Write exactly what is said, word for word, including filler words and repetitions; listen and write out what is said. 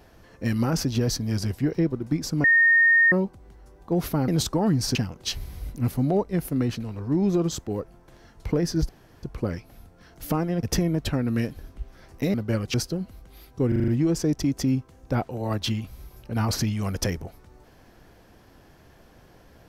And my suggestion is, if you're able to beat somebody, go find in the scoring challenge. And for more information on the rules of the sport, places to play, finding and attending the tournament, and the battle system, go to U S A T T dot org, and I'll see you on the table.